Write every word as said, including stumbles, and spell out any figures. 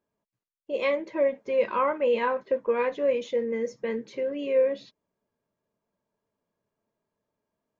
He entered the army after graduation and spent two years.